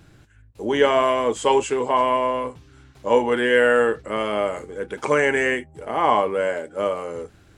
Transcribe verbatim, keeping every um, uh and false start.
We all social hall over there uh, at the clinic, all that. Uh,